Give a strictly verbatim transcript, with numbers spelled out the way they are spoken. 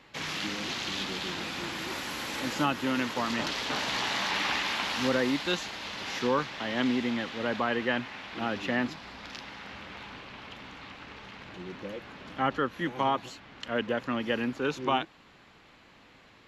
It's not doing it for me. Would I eat this? Sure, I am eating it. Would I buy it again? Not a chance. After a few pops, I would definitely get into this, but